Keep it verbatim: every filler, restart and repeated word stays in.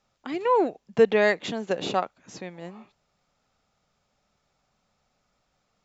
I know the directions that shark swim in.